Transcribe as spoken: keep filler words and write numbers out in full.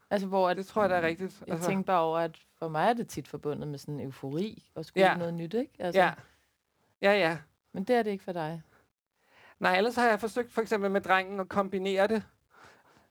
Altså, hvor det tror jeg, der er rigtigt. Jeg altså. tænkte bare over, at for mig er det tit forbundet med sådan en eufori og skulle ja. noget nyt, ikke? Altså, ja. Ja, ja. Men det er det ikke for dig. Nej, ellers har jeg forsøgt for eksempel med drengen at kombinere det.